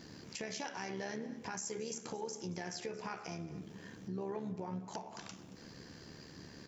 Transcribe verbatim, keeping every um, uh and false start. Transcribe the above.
Treasure Island, Pasir Ris Coast Industrial Park and Lorong Buangkok.